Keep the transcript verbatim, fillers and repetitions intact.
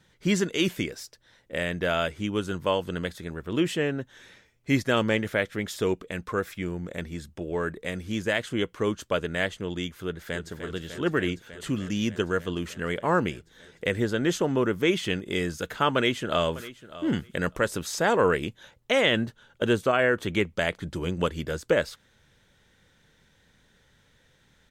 He's an atheist, and uh, he was involved in the Mexican Revolution. He's now manufacturing soap and perfume, and he's bored, and he's actually approached by the National League for the Defense, the defense of Religious defense, Liberty defense, defense, to defense, lead defense, the Revolutionary defense, Army. Defense, and his initial motivation is a combination of hmm, an impressive salary and a desire to get back to doing what he does best.